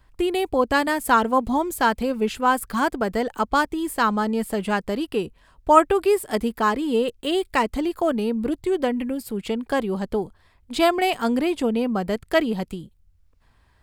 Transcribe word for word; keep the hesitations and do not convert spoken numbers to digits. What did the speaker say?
વ્યક્તિને પોતાના સાર્વભૌમ સાથે વિશ્વાસઘાત બદલ અપાતી સામાન્ય સજા તરીકે પોર્ટુગીઝ અધિકારીએ એ કેથોલિકોને મૃત્યુદંડનું સૂચન કર્યું હતું જેમણે અંગ્રેજોને મદદ કરી હતી.